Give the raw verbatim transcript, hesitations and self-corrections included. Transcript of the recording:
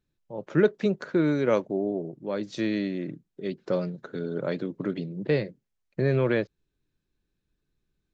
어, 블랙핑크라고 와이지에 있던 그 아이돌 그룹이 있는데 걔네 노래